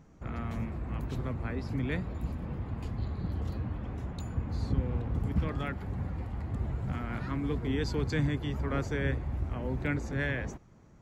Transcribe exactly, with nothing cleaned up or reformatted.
after the bhais mile. So we thought that uh, हम लोग ये सोचे हैं कि थोड़ा से वीकेंड्स है